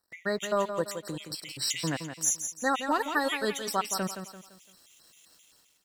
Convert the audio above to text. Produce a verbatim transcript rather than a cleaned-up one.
Rachel, which we can use. Now, I want to highlight Rachel's last one.